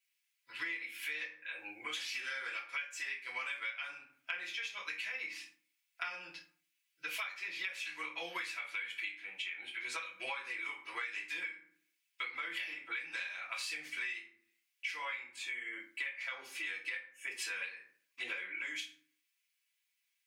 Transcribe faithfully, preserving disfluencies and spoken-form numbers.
really fit and muscular and athletic and whatever, and, and it's just not the case. And the fact is, yes, you will always have those people in gyms because that's why they look the way they do. But most people in there are simply trying to get healthier, get fitter, you know, lose